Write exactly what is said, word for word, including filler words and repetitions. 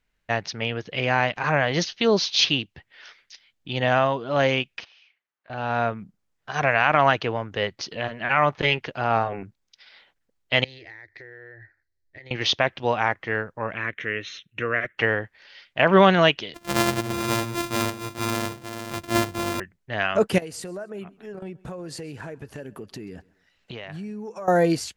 that's made with A I. I I don't know, it just feels cheap, you know, like um I don't know, I don't like it one bit. And I don't think um any actor, any respectable actor or actress, director, everyone like it now. Okay, so let me let me pose a hypothetical to you. Yeah. You are a